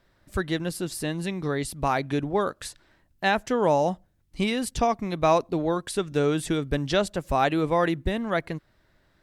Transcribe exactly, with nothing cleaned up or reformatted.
forgiveness of sins and grace by good works. After all, he is talking about the works of those who have been justified, who have already been reconciled.